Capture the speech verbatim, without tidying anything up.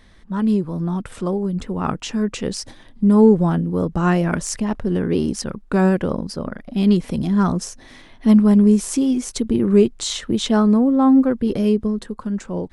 Money will not flow into our churches. No one will buy our scapularies or girdles or anything else. And when we cease to be rich, we shall no longer be able to control